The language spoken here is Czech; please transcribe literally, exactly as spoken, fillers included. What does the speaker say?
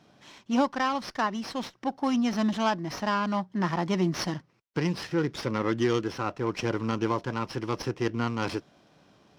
Jeho královská výsost pokojně zemřela dnes ráno na hradě Windsor. Princ Filip se narodil desátého června devatenáct set dvacet jedna na řece